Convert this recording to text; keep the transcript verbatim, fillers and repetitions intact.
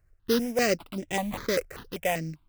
Being read in M six again.